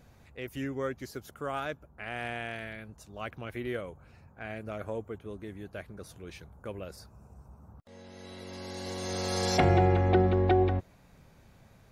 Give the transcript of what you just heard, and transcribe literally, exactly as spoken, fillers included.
if you were to subscribe and like my video, and I hope it will give you a technical solution. God bless.